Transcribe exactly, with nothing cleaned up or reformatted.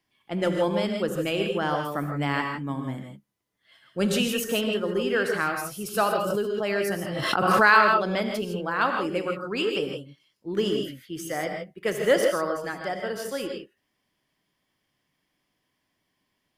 And the woman was made well from that moment. When Jesus came to the leader's house, he saw the flute players and a crowd lamenting loudly. They were grieving. Leave, he said, because this girl is not dead but asleep.